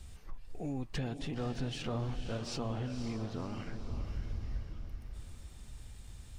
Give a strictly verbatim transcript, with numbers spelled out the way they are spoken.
او تعطیلاتش را در ساحل می‌گذراند.